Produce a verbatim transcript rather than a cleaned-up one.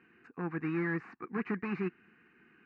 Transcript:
over the years. Richard Beattie